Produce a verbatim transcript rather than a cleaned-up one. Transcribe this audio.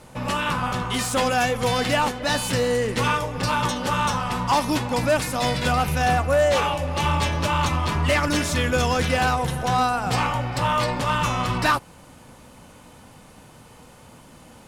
Ils sont là et vous regardent passer, en groupe conversant de leur affaire, oui. L'air louche et le regard froid.